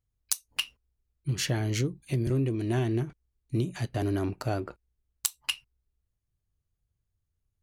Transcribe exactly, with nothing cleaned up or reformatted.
Nshanju emirundi munaana ni ataano na mukaaga.